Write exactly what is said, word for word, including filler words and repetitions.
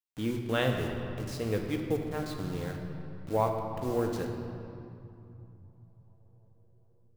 You landed and seeing a beautiful castle near, walked towards it.